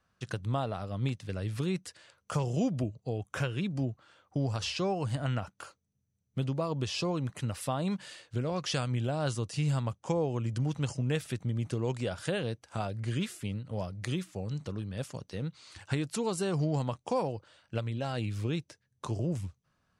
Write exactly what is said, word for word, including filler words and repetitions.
שקדמה לארמית ולעברית, קרובו או קריבו הוא השור הענק. מדובר בשור עם כנפיים, ולא רק שהמילה הזאת היא המקור לדמות מחונפת ממיתולוגיה אחרת, הגריפין או הגריפון, תלוי מאיפה אתם, היצור הזה הוא המקור למילה העברית קרוב.